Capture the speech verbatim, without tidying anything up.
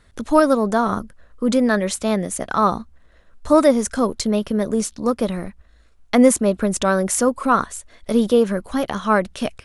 The poor little dog, who didn't understand this at all, pulled at his coat to make him at least look at her, and this made Prince Darling so cross that he gave her quite a hard kick.